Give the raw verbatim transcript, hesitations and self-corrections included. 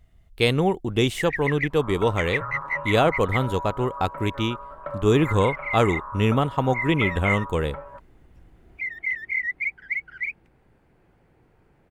কেনুৰ উদ্দেশ্যপ্ৰণোদিত ব্যৱহাৰে ইয়াৰ প্ৰধান জঁকাটোৰ আকৃতি, দৈৰ্ঘ্য আৰু নিৰ্মাণ সামগ্ৰী নিৰ্ধাৰণ কৰে।